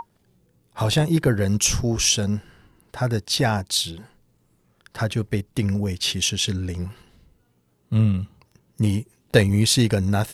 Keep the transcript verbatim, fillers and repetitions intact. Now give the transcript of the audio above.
好像一个人出生，他的价值他就被定位其实是零。嗯，你等于是一个 nothing，